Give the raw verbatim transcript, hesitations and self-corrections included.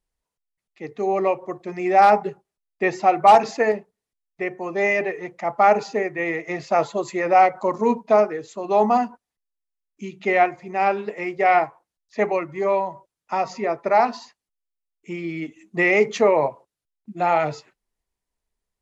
que tuvo la oportunidad de salvarse, de poder escaparse de esa sociedad corrupta de Sodoma, y que al final ella se volvió hacia atrás y de hecho las